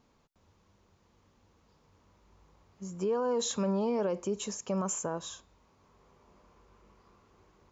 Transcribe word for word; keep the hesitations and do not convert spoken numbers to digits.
сделаешь мне эротический массаж